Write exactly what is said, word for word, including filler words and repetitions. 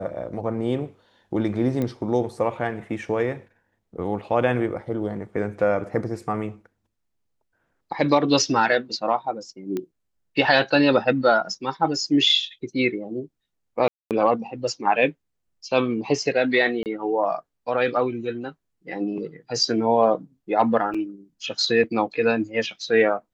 مغنيينه. والانجليزي مش كلهم الصراحه، يعني فيه شويه. والحوار يعني بيبقى حلو يعني كده. انت بتحب تسمع مين؟ بحب برضه اسمع راب بصراحة، بس يعني في حاجات تانية بحب اسمعها بس مش كتير يعني. الأوقات بحب اسمع راب بسبب بحس الراب يعني هو قريب قوي لجيلنا. يعني بحس ان هو بيعبر عن شخصيتنا وكده، ان هي شخصية